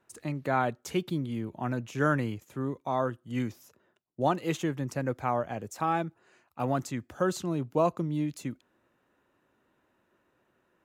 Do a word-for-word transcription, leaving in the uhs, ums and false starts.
and guide taking you on a journey through our youth, one issue of Nintendo Power at a time. I want to personally welcome you to